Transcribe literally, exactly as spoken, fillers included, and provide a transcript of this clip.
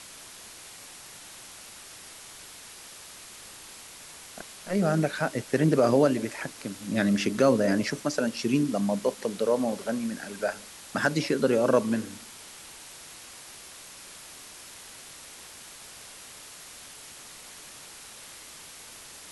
ايوه عندك حق، الترند بقى هو اللي بيتحكم يعني مش الجودة. يعني شوف مثلا شيرين لما تبطل دراما وتغني من قلبها، محدش يقدر يقرب منها.